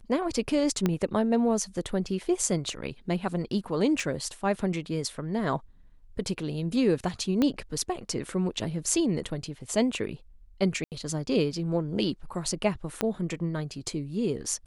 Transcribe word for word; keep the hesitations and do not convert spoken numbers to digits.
Now it occurs to me that my memoirs of the twenty-fifth century may have an equal interest five hundred years from now, particularly in view of that unique perspective from which I have seen the twenty-fifth century, entering it as I did in one leap across a gap of four hundred ninety-two years.